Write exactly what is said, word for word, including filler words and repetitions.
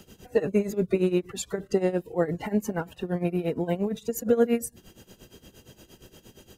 that these would be prescriptive or intense enough to remediate language disabilities.